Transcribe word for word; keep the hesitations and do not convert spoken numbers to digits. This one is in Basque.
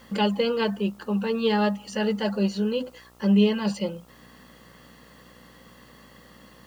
kalteengatik konpainia bati ezarritako isunik handiena zen.